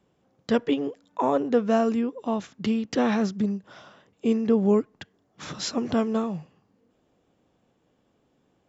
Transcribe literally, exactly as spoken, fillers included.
Tapping on the value of data has been in the works for some time now.